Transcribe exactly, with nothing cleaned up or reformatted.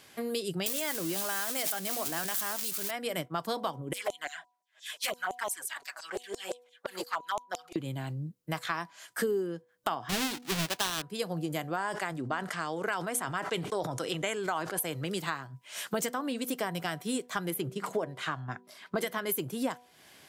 มีอีกไหมเนี่ยหนูยังล้างเนี่ยตอนนี้หมดแล้วนะคะมีคุณแม่มีอะไรมาเพิ่มบอกหนูได้เลยนะอย่างน้อยการสื่อสารกับเขาเรื่อยๆมันมีความนอบน้อมอยู่ในนั้นนะคะคือต่อให้ยังไงก็ตามพี่ยังคงยืนยันว่าการอยู่บ้านเขาเราไม่สามารถเป็นตัวของตัวเองได้ร้อยเปอร์เซ็นต์ไม่มีทางมันจะต้องมีวิธีการในการที่ทำในสิ่งที่ควรทำอ่ะมันจะทำในสิ่งที่อยาก